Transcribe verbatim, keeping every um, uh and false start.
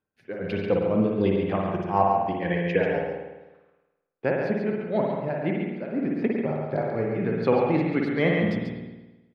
uh, just abundantly become the top of the N H L. That's a good point. Yeah, I didn't, I didn't even think about it that way either. So these two expansion teams,